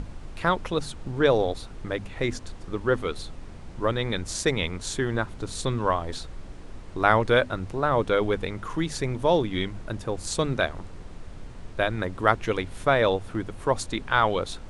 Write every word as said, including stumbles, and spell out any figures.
Countless rills make haste to the rivers, running and singing soon after sunrise, louder and louder with increasing volume until sundown. Then they gradually fail through the frosty hours